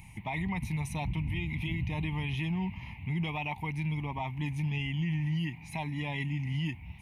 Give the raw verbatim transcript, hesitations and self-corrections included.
Pas qui maintenant ça toute vérité devant genou, nous doit pas d'accord dire, nous doit pas vouloir dire mais il est lié, ça lié à il est lié.